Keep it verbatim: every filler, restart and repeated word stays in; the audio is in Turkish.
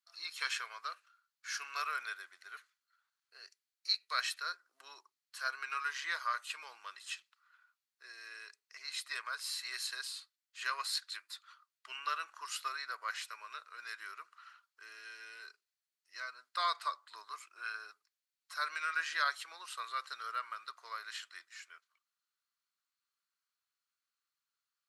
ilk aşamada şunları önerebilirim. E, ilk başta bu terminolojiye hakim olman için e, H T M L, C S S, JavaScript bunların kurslarıyla başlamanı öneriyorum. E, yani daha tatlı olur. E, terminolojiye hakim olursan zaten öğrenmen de kolaylaşır diye düşünüyorum.